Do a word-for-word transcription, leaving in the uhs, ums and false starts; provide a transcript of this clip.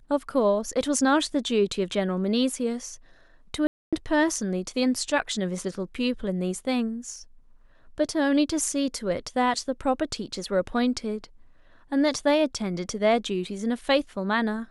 Of course, it was not the duty of General Menesius to attend personally to the instruction of his little pupil in these things, but only to see to it that the proper teachers were appointed, and that they attended to their duties in a faithful manner.